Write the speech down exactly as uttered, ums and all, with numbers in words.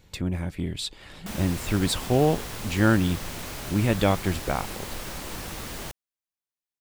two and a half years. And through his whole journey, we had doctors baffled.